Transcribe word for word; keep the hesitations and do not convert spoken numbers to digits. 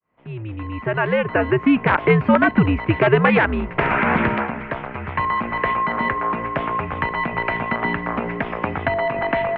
Y minimizan alertas de Zika en zona turística de Miami.